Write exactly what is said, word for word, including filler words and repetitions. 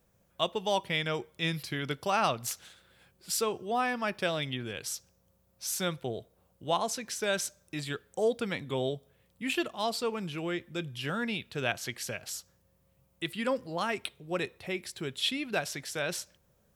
up a volcano into the clouds. So why am I telling you this? Simple. While success is your ultimate goal, you should also enjoy the journey to that success. If you don't like what it takes to achieve that success,